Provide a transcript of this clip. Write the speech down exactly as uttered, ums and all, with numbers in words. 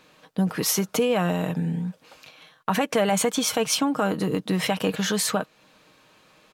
Donc c'était... Euh, en fait, la satisfaction de, de faire quelque chose soit